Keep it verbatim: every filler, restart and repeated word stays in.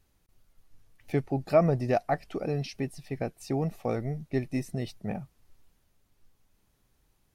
Für Programme, die der aktuellen Spezifikation folgen, gilt dies nicht mehr.